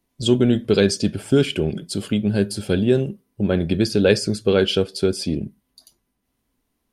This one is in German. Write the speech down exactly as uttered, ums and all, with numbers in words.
So genügt bereits die Befürchtung, Zufriedenheit zu verlieren, um eine gewisse Leistungsbereitschaft zu erzielen.